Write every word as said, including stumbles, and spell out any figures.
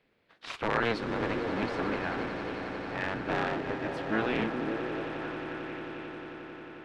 stories and everything beliefs that we have. And uh, it's really